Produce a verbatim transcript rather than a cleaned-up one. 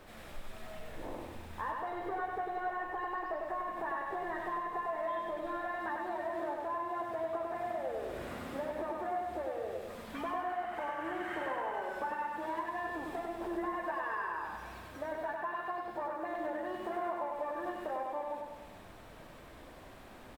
Atención, señoras amas de casa, que en la casa de la señora María del Rosario Peco Pérez les ofrece mole por litro para que hagan sus enchiladas. Les sacamos por medio litro o por litro.